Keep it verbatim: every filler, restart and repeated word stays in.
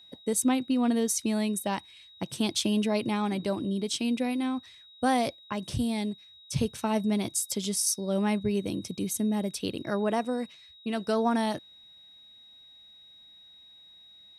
this might be one of those feelings that I can't change right now and I don't need to change right now, but I can take five minutes to just slow my breathing, to do some meditating or whatever, you know, go on a